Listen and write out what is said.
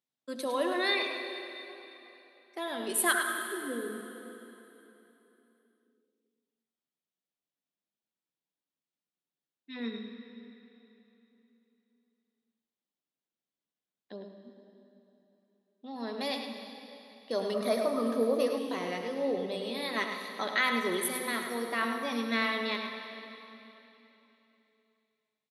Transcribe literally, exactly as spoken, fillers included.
Từ chối luôn đấy. Chắc là bị sợ. Ừ. Ừm. Ừ. Đúng rồi, với lại, kiểu, mình thấy không hứng thú vì không phải là cái gu của mình ấy, nên là, ờ, ai mà rủ đi xem ma thôi tao hông thích anime đâu nha.